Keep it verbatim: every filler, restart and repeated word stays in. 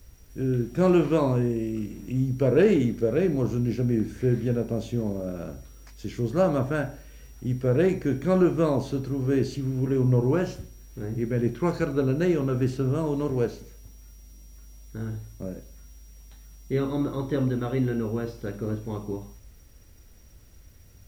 Euh, quand le vent, est, il paraît, il paraît, moi je n'ai jamais fait bien attention à ces choses-là, mais enfin, il paraît que quand le vent se trouvait, si vous voulez, au nord-ouest, oui. eh bien les trois quarts de l'année, on avait ce vent au nord-ouest. Ah ouais. Ouais. Et en, en termes de marine, le nord-ouest, ça correspond à quoi?